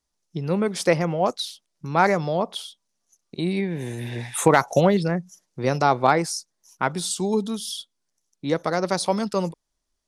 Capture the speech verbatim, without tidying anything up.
inúmeros terremotos, maremotos e furacões, né? Vendavais absurdos, e a parada vai só aumentando.